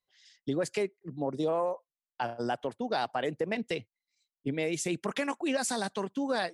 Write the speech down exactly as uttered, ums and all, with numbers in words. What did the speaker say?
Le digo, es que mordió a la tortuga, aparentemente. Y me dice, ¿y por qué no cuidas a la tortuga?